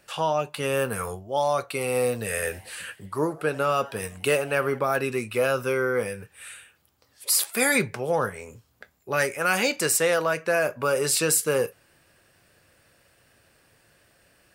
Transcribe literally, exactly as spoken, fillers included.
talking and walking and grouping up and getting everybody together, and it's very boring. Like, and I hate to say it like that, but it's just that